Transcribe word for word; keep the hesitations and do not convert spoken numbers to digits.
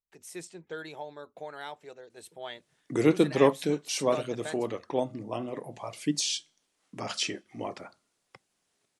Grutte drokte zorgde ervoor dat klanten langer op haar fiets wachtje moatten.